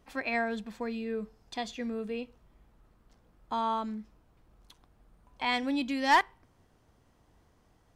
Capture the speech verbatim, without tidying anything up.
for arrows before you test your movie. Um, and when you do that,